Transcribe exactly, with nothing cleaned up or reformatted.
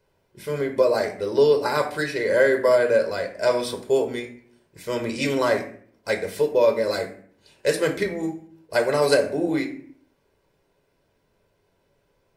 You feel me? But like the little, I appreciate everybody that like ever support me. You feel me? Even like like the football game, like it's been people like when I was at Bowie.